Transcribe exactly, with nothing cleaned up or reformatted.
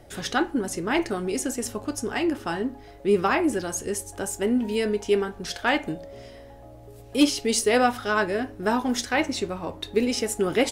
verstanden, was sie meinte. Und mir ist es jetzt vor kurzem eingefallen, wie weise das ist, dass wenn wir mit jemandem streiten, ich mich selber frage, warum streite ich überhaupt? Will ich jetzt nur Recht